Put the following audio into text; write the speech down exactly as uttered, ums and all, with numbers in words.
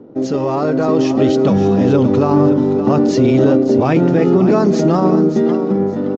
Zur Waldau spricht doch hell und klar, hat Ziele weit weg und ganz nah.